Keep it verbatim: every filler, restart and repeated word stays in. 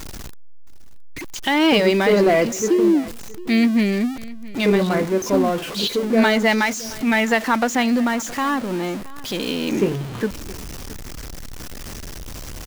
É, eu imagino que sim. Uhum. Eu é mais ecológico do que o gás. Mas, é mais, mas acaba saindo mais caro, né? Porque sim. Tu...